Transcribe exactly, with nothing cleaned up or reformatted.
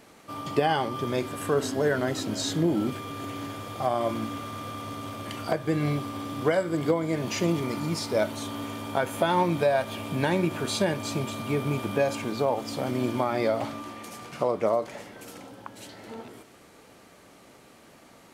down to make the first layer nice and smooth. Um, I've been, rather than going in and changing the E-steps, I've found that ninety percent seems to give me the best results. I mean, my, uh, hello dog.